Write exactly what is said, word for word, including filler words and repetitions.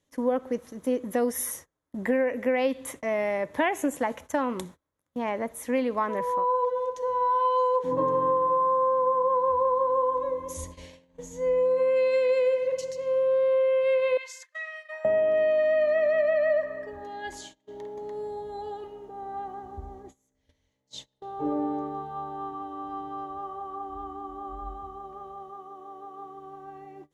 to work with the, those gr great uh, persons like Tom. Yeah, that's really wonderful.